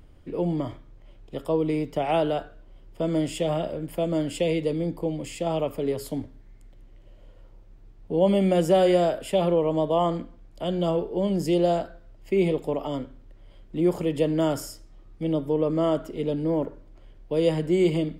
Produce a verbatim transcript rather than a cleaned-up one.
الأمة لقوله تعالى فمن شهد, فمن شهد منكم الشهر فليصمه. ومن مزايا شهر رمضان أنه أنزل فيه القرآن ليخرج الناس من الظلمات إلى النور ويهديهم